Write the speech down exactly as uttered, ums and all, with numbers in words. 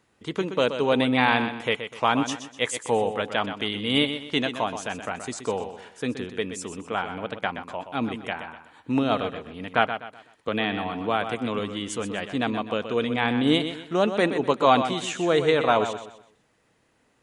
ที่เพิ่งเปิดตัวในงาน TechCrunch Expo ประจำปีนี้ที่นครซานฟรานซิสโกซึ่งถือเป็นศูนย์กลางนวัตกรรมของอเมริกาเมื่อเร็วๆนี้นะครับก็แน่นอนว่าเทคโนโลยีส่วนใหญ่ที่นำมาเปิดตัวในงานนี้ล้วนเป็นอุปกรณ์ที่ช่วยให้เรา